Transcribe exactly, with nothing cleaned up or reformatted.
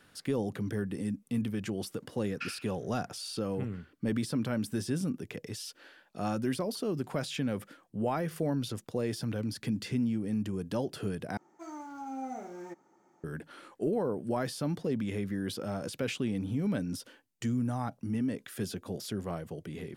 skill compared to in- individuals that play at the skill less. So hmm. maybe sometimes this isn't the case. Uh, there's also the question of why forms of play sometimes continue into adulthood after, or why some play behaviors, uh, especially in humans, do not mimic physical survival behavior.